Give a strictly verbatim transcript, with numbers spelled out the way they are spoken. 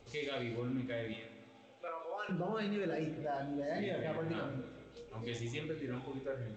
¿Qué Gaby? Vos me cae bien. Bueno, vamos a ir niveladito, niveladito, Aunque sí siempre tiró un poquito argentino.